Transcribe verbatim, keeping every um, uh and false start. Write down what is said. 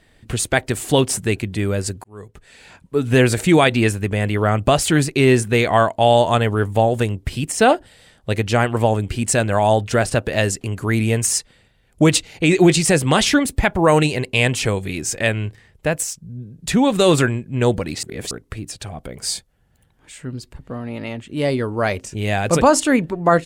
prospective floats that they could do as a group. There's a few ideas that they bandy around. Buster's is they are all on a revolving pizza, like a giant revolving pizza, and they're all dressed up as ingredients, which which he says mushrooms, pepperoni, and anchovies. And that's two of those are nobody's favorite pizza toppings. Mushrooms, pepperoni, and anchovies. Yeah, you're right. Yeah, it's but like, Buster he march,